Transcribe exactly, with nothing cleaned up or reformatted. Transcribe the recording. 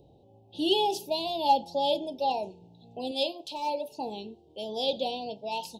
He and his friend had played in the garden. When they were tired of playing, they lay down on the grass